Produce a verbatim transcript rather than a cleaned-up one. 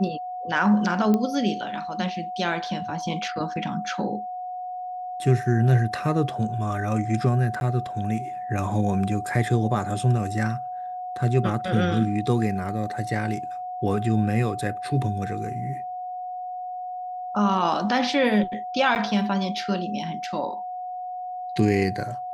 你拿拿到屋子里了，然后但是第二天发现车非常臭。就是那是他的桶嘛，然后鱼装在他的桶里，然后我们就开车，我把他送到家，他就把桶和嗯嗯，鱼都给拿到他家里了，我就没有再触碰过这个鱼。哦，但是第二天发现车里面很臭。对的。